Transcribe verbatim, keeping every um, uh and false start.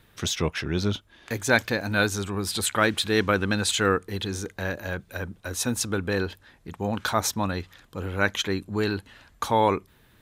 infrastructure, is it? Exactly, and as it was described today by the Minister, it is a, a, a sensible bill. It won't cost money, but it actually will call